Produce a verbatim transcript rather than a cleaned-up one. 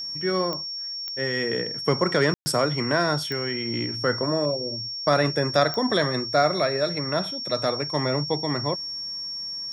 principio eh, fue porque había empezado el gimnasio y fue como para intentar complementar la ida al gimnasio, tratar de comer un poco mejor.